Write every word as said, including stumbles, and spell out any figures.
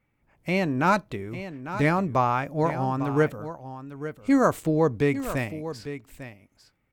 and not do and not down do, by or down on by the river. Or on the river. Here are four big Here things. Are four big things.